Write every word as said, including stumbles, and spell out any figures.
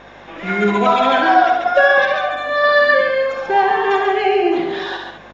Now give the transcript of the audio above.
You wanna